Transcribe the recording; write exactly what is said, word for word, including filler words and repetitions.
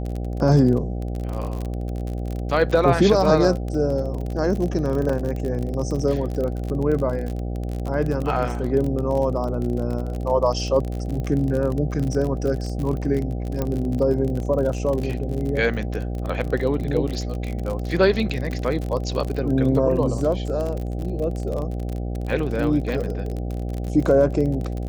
ايوه. اه طيب ده لا وفي عشان بقى لا لا حاجات آه، في حاجات ممكن نعملها هناك، يعني مثلا زي ما قلت لك في نويبع، يعني عادي هنروح آه. نستجم، نقعد على نقعد على الشط، ممكن ممكن زي ما قلت لك سنوركلينج، نعمل دايفنج، نتفرج على الشعاب المرجانيه. جامد ده، انا بحب جو جو السنوركينج دوت. في دايفنج هناك طيب، غطس بقى بدل والكلام ده كله ولا مفيش؟ بالظبط اه، في غطس اه، حلو ده قوي، جامد ده. في كاياكينج